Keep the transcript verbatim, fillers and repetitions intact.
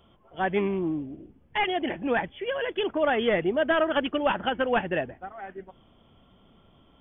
غادي يعني غادي نحزنوا واحد شويه، ولكن الكره هي هذه، ما ضروري غادي يكون واحد خاسر وواحد رابح.